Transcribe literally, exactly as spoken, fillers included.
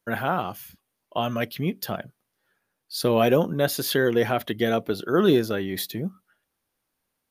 and a half on my commute time. So I don't necessarily have to get up as early as I used to.